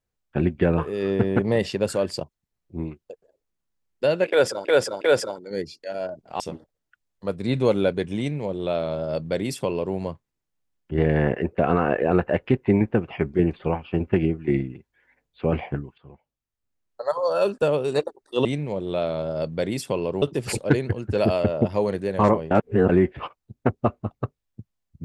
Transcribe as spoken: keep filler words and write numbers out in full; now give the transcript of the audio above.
خليك جدع. إيه ماشي، ده سؤال سهل. مم. ده ده كده سهل كده سهل كده سهل ماشي. آه، عاصمة مدريد ولا برلين ولا باريس ولا روما؟ يا انت، انا انا اتاكدت ان انت بتحبني بصراحه عشان انت جايب لي سؤال حلو بصراحه. انا قلت برلين ولا باريس ولا روما، قلت في سؤالين، قلت لا هون الدنيا حرام شويه. عليك.